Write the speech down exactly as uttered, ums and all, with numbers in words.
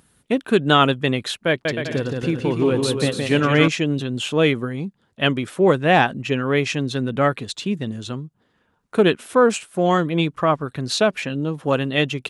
It could not have been expected that a people who had spent generations in slavery, and before that generations in the darkest heathenism, could at first form any proper conception of what an educated